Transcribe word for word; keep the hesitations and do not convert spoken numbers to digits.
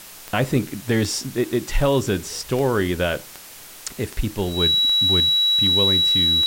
I think there's it, it tells a story that if people would would be willing to